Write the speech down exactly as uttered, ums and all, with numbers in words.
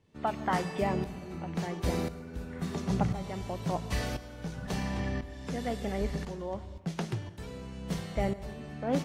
Pertajam, pertajam, mempertajam foto. Kita naikin aja sepuluh. Dan